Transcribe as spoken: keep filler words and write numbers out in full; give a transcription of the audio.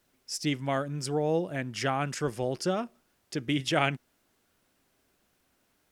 Steve Martin's role and John Travolta to be John.